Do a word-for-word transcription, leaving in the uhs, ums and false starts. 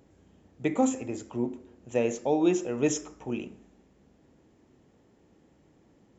Because it is group, there is always a risk pooling.